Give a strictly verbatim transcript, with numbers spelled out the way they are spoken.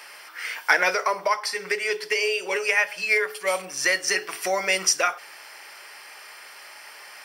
Another unboxing video today. What do we have here from Z Z Performance?